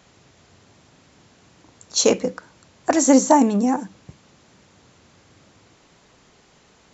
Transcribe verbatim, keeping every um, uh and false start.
чепик разрезай меня